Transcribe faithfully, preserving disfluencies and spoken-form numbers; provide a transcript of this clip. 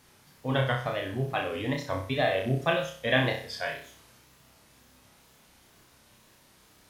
Una caza del búfalo y una estampida de búfalos eran necesarios.